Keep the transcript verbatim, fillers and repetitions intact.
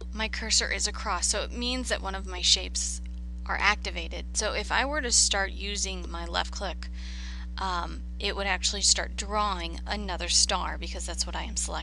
my cursor is across, so it means that one of my shapes are activated. So if I were to start using my left click, um, it would actually start drawing another star because that's what I am selecting.